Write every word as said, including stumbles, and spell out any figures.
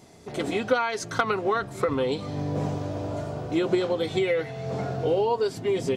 If you guys come and work for me, you'll be able to hear all this music